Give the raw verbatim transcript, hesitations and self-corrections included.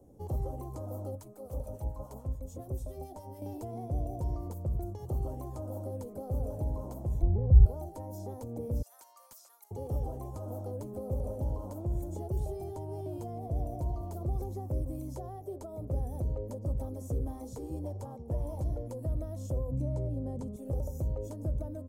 Imaginez pas belle, le gars m'a choqué, il m'a dit tu laisses. Je ne veux pas me